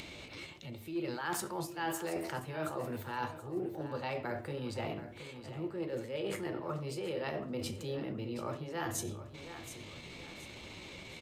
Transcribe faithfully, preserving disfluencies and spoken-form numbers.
En de vierde en laatste concentratielek gaat heel erg over de vraag: hoe onbereikbaar kun je zijn? En hoe kun je dat regelen en organiseren met je team en binnen je organisatie?